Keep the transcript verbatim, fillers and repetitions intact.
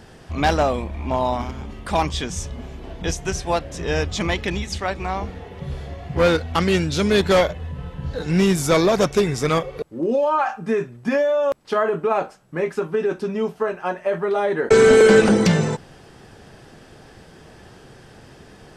Mellow, more conscious. Is this what uh, Jamaica needs right now? Well, I mean, Jamaica needs a lot of things, you know. What the deal? Charlie Blacks makes a video to new friend on Everlighter.